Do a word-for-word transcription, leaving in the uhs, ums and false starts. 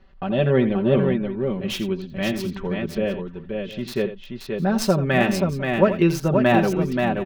On entering the, on room, entering the room, as she was advancing toward, toward the bed, she said, "She said, Massa Manning, what is the matter with you?